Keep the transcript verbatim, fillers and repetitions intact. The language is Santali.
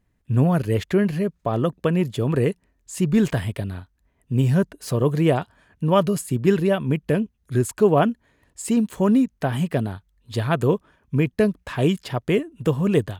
ᱱᱚᱶᱟ ᱨᱮᱥᱴᱩᱨᱮᱱᱴ ᱨᱮ ᱯᱟᱞᱚᱠ ᱯᱚᱱᱤᱨ ᱡᱚᱢᱨᱮ ᱥᱤᱵᱤᱞ ᱛᱟᱦᱮᱸ ᱠᱟᱱᱟ ᱱᱤᱦᱟᱹᱛ ᱥᱚᱨᱚᱜ ᱨᱮᱭᱟᱜ ᱾ ᱱᱚᱶᱟ ᱫᱚ ᱥᱤᱵᱤᱞ ᱨᱮᱭᱟᱜ ᱢᱤᱫᱴᱟᱝ ᱨᱟᱹᱥᱠᱟᱹᱣᱟᱱ ᱥᱤᱢᱯᱷᱚᱱᱤ ᱛᱟᱦᱮᱸ ᱠᱟᱱᱟ ᱡᱟᱦᱟᱸ ᱫᱚ ᱢᱤᱫᱴᱟᱝ ᱛᱷᱟᱭᱤ ᱪᱷᱟᱯᱮ ᱫᱚᱦᱚ ᱞᱮᱫᱟ ᱾